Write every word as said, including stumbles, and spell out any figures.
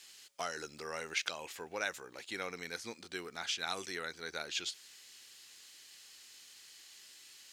Ireland or Irish golf or whatever. Like, you know what I mean? It's nothing to do with nationality or anything like that. It's just